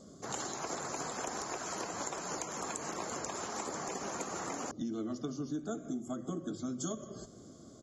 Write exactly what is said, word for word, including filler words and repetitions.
I la nostra societat té un factor que és el joc,